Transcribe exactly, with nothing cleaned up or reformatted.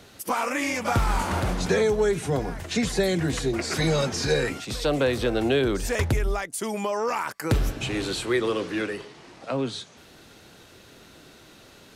Stay away from her. She's Sanderson's fiancée. She sunbathes in the nude. Shake it like two maracas. She's a sweet little beauty. I was